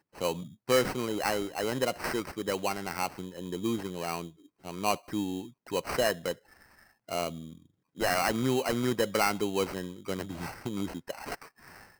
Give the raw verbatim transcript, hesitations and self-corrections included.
So personally, I, I ended up six with a one and a half in, in the losing round. I'm not too too upset, but um, yeah, I knew I knew that Blando wasn't gonna be an easy task.